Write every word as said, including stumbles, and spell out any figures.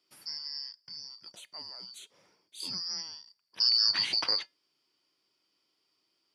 experience. So